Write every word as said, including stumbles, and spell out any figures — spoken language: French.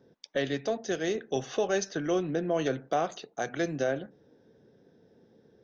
Elle est enterrée au Forest Lawn Memorial Park à Glendale.